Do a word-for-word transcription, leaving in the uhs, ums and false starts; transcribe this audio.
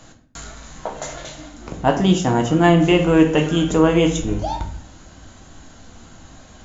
отлично начинаем бегают такие человечки